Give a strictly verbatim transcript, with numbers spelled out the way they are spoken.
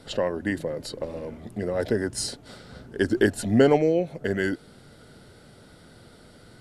Stronger defense. Um, you know, I think it's it, it's minimal and it.